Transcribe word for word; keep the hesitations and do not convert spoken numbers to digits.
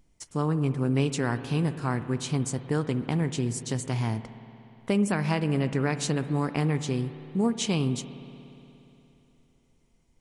flowing into a major arcana card which hints at building energies just ahead. Things are heading in a direction of more energy, more change.